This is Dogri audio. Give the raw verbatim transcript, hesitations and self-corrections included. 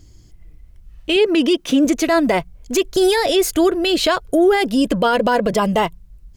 एह् मिगी खिंझ चढ़ांदा ऐ जे कि'यां एह् स्टोर म्हेशा उ'ऐ गीत बार बार बजांदा ऐ।